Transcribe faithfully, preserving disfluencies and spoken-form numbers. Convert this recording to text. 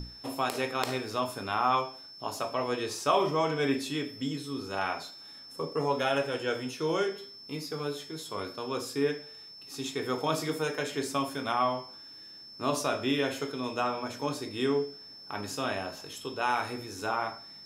Vamos fazer aquela revisão final. Nossa prova de São João de Meriti, Bisuzaço. Foi prorrogada até o dia vinte e oito e encerrou as inscrições. Então você que se inscreveu, conseguiu fazer a inscrição final, não sabia, achou que não dava, mas conseguiu. A missão é essa, estudar, revisar,